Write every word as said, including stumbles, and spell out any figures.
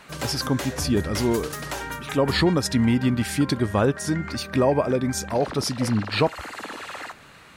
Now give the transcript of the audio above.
Das ist kompliziert. Also ich glaube schon, dass die Medien die vierte Gewalt sind. Ich glaube allerdings auch, dass sie diesen Job